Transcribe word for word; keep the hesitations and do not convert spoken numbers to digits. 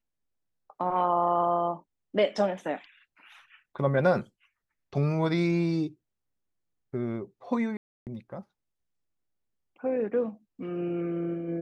어, 네, 정했어요. 그러면은 동물이 그 포유입니까? 포유류? 음,